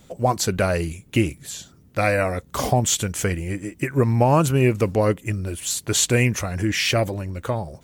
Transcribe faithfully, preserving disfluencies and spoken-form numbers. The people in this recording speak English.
once-a-day gigs. They are a constant feeding. It, it reminds me of the bloke in the, the steam train who's shoveling the coal.